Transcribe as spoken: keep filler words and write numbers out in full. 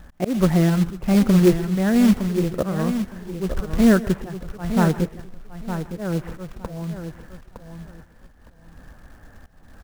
Abraham, who came from this Sumerian from this earth, was prepared to sacrifice Isaac, Sarah's firstborn.